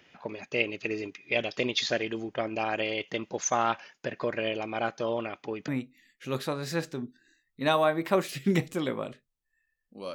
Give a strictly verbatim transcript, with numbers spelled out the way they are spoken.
come Atene per esempio. Io ad Atene ci sarei dovuto andare tempo fa per correre la maratona, poi... She looks on the system. You know why we coach didn't get delivered? What?